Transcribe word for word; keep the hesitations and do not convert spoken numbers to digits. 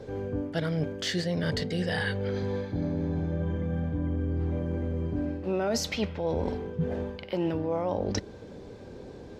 But I'm choosing not to do that. Most people in the world